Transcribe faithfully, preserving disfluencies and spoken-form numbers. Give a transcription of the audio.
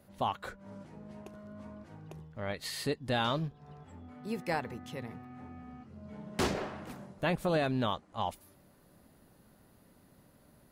Fuck. Alright, sit down. You've got to be kidding. Thankfully, I'm not. Oh.